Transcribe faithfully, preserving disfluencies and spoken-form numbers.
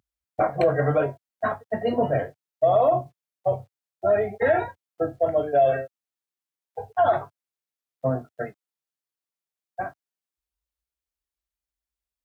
Back to work, everybody. Stop the dingleberry. Oh? Oh, somebody here? For somebody out here. Oh. Going crazy.